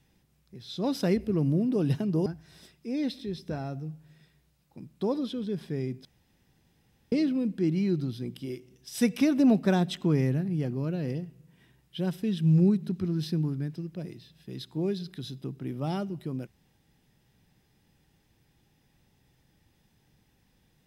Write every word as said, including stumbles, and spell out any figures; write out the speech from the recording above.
É só sair pelo mundo olhando este estado, com todos os seus efeitos, mesmo em períodos em que sequer democrático era, e agora é, já fez muito pelo desenvolvimento do país. Fez coisas que o setor privado, que o mercado